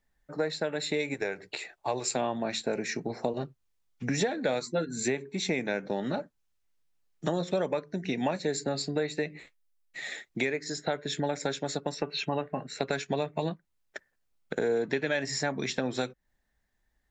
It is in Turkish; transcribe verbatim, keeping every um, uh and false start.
Arkadaşlarla şeye giderdik. Halı saha maçları şu bu falan. Güzeldi aslında, zevkli şeylerdi onlar. Ama sonra baktım ki maç esnasında işte gereksiz tartışmalar, saçma sapan satışmalar, fa- sataşmalar falan. Ee, dedim en iyisi sen bu işten uzak.